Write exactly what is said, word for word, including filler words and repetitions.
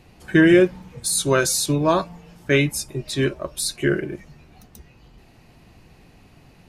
Period Suessula fades into obscurity.